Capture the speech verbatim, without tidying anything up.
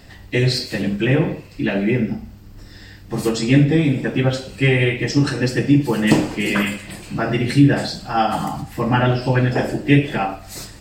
es el empleo y la vivienda. Por consiguiente, iniciativas que, que surgen de este tipo, en el que van dirigidas a formar a los jóvenes de Azuqueca